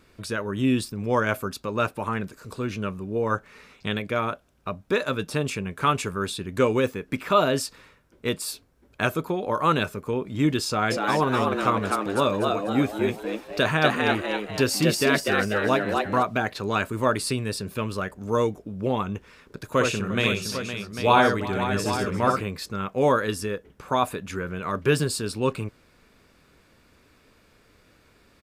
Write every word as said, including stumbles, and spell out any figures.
that were used in war efforts but left behind at the conclusion of the war, and it got a bit of attention and controversy to go with it because it's ethical or unethical. You decide. I want to know in the comments below what you think to have a deceased actor and their likeness brought back to life. We've already seen this in films like Rogue One, but the question remains, why are we doing this? Is it a marketing stunt or is it profit driven? Are businesses looking